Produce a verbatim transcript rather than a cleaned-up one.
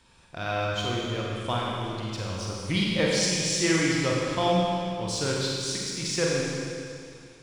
Uh, showing you the final all the details. So V F C series dot com or search sixty-seven